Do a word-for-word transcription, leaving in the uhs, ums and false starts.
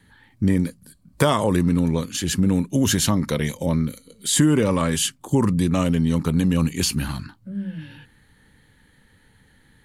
niin tämä oli minulla, siis minun uusi sankari on syyrialais-kurdinainen, jonka nimi on Ismihan. Mm.